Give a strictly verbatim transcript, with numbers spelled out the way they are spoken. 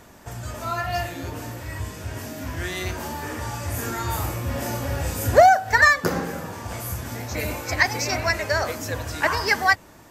Woo! Come on! I think she had one to go. I think you have one.